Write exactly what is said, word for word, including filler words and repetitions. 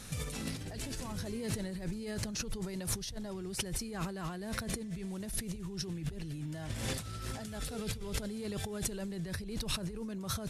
الكشف عن خلية إرهابية تنشط بين فوشانا والوسلاتية على علاقة بمنفذ هجوم برلين. النقابة الوطنية لقوات الأمن الداخلي تحذر من مخاطر